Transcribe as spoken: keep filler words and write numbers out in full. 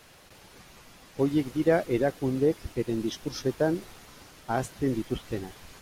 Horiek dira erakundeek beren diskurtsoetan ahazten dituztenak.